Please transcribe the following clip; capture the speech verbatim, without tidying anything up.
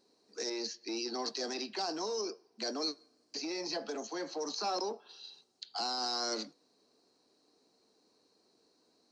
este, norteamericano, ganó la presidencia, pero fue forzado a